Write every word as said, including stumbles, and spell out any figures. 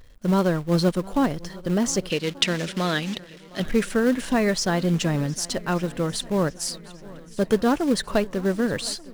The mother was of a quiet, domesticated turn of mind, and preferred fireside enjoyments to out-of-door sports. But the daughter was quite the reverse.